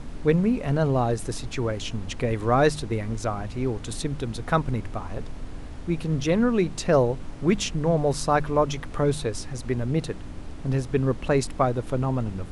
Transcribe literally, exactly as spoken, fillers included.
When we analyze the situation which gave rise to the anxiety or to symptoms accompanied by it, we can generally tell which normal psychological process has been omitted and has been replaced by the phenomenon of